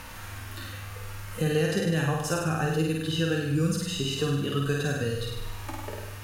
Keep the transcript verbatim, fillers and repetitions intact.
Er lehrte in der Hauptsache altägyptische Religionsgeschichte und ihre Götterwelt.